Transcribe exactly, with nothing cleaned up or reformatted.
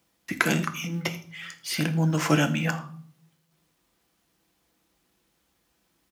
Musical indie: Si el mundo fuera mío.